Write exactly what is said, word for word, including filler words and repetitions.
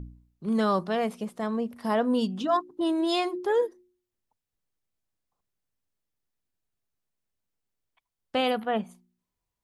No, pero es que está muy caro. Millón quinientos. Pero pues.